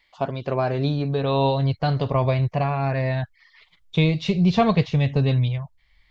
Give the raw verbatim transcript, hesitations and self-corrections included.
farmi trovare libero, ogni tanto provo a entrare. Ci- ci- diciamo che ci metto del mio.